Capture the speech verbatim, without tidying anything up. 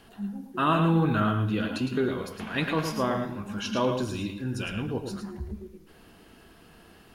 Arno nahm die Artikel aus dem Einkaufswagen und verstaute sie in seinem Rucksack.